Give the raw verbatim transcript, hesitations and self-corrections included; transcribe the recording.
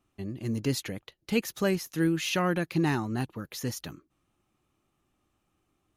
in the district takes place through Sharda Canal network system.